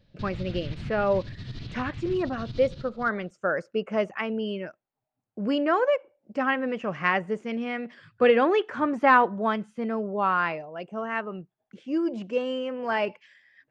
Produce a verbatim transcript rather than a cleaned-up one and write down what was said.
points in a game. So talk to me about this performance first, because I mean, we know that Donovan Mitchell has this in him, but it only comes out once in a while. Like he'll have a huge game, like